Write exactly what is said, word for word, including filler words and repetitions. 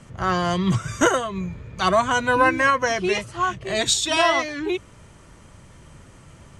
Um, I don't have none right now, baby. He's talking. And Shay. No, he